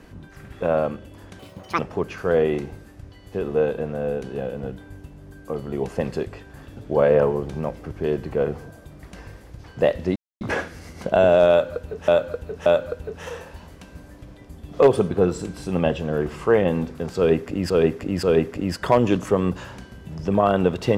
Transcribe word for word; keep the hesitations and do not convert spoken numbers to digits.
um, trying to portray Hitler in a, yeah, in an overly authentic way. I was not prepared to go that deep. uh, uh, uh, also because it's an imaginary friend, and so he, he's, so he, he's, so he, he's conjured from the mind of a ten